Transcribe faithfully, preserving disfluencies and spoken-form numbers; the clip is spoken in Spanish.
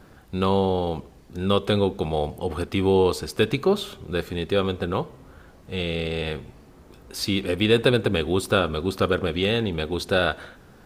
No, no tengo como objetivos estéticos, definitivamente no. Eh, sí, evidentemente me gusta, me gusta verme bien y me gusta